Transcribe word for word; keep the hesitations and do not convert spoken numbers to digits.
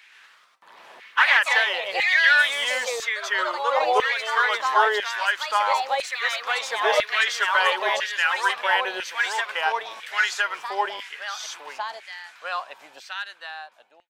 I gotta tell you, if you're used to a little more luxurious lifestyle, this Glacier Bay, Glacier Bay, which is now rebranded as Rural Cat, twenty-seven forty is sweet. Well, if you decided that a dual